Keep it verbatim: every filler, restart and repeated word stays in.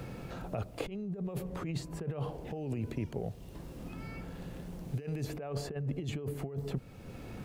a kingdom of priests and a holy people. Then didst thou send Israel forth to